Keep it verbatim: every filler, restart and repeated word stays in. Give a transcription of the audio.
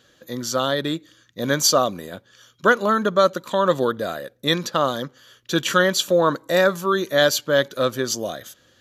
anxiety, and insomnia, Brent learned about the carnivore diet in time to transform every aspect of his life.